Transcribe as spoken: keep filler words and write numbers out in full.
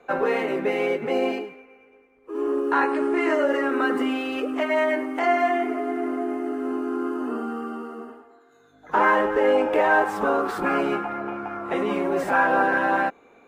The way it made me, I can feel it in my D N A. I think God smokes weed, and he was high.